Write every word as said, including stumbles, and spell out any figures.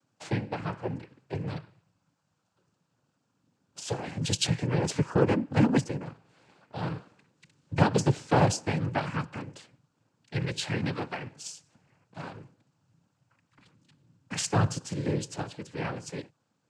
Sorry, I'm just checking out if you heard it and everything. Um, that was the first thing that happened in the chain of events. Um, I started to lose touch with reality.